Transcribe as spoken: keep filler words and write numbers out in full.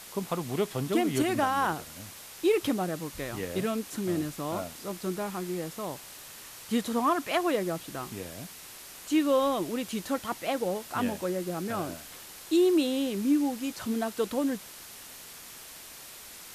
그럼 바로 무력 전쟁으로 이어진다는 제가 이렇게 말해볼게요. 예. 이런 측면에서 예. 좀 전달하기 위해서 디지털 통화를 빼고 얘기합시다. 예. 지금 우리 디지털 다 빼고 까먹고 예. 얘기하면 예. 이미 미국이 천문학적 돈을